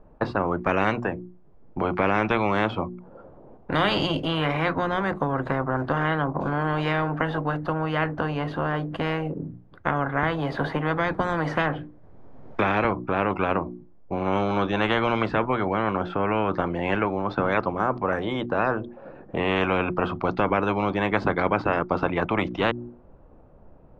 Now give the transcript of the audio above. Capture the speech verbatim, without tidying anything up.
esa, voy para adelante. Voy para adelante con eso. No, y, y es económico porque de pronto bueno, uno no lleva un presupuesto muy alto y eso hay que ahorrar y eso sirve para economizar. Claro, claro, claro. Uno, uno tiene que economizar porque, bueno, no es solo también es lo que uno se vaya a tomar por ahí y tal. Eh, lo, el presupuesto aparte que uno tiene que sacar para, sa- para salir a turistear.